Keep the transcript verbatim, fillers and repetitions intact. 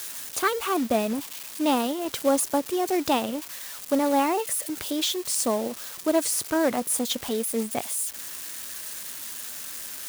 Time had been, nay, it was but the other day, when Alaric's impatient soul would have spurred at such a pace as this.